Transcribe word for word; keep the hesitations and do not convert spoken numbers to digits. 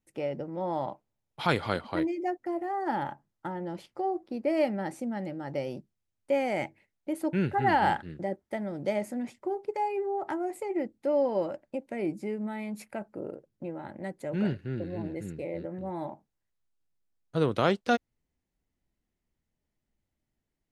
ですけれども、はいはいはい。羽田からあの飛行機で、まあ、島根まで行って、で、そこうん、うん、かうん、うん。らだったので、その飛行機代を合わせると、やっぱりじゅうまん円近くにはなっちゃううん、うん、かなと思うんうん、うん、ですけれどうん。うん。も、あ、でも大体